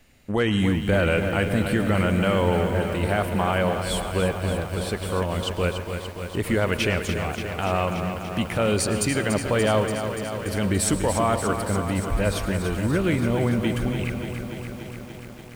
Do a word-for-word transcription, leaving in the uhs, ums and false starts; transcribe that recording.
way you bet it, I think you're going to know at the half mile split and at the six furlong split if you have a chance or not. Um, because it's either going to play out, it's going to be super hot or it's going to be pedestrian. There's really no in between.